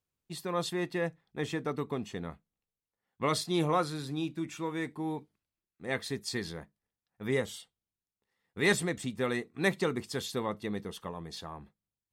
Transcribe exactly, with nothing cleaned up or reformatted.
místo na světě, než je tato končina. Vlastní hlas zní tu člověku jaksi cize. Věř. Věř mi, příteli, nechtěl bych cestovat těmito skalami sám.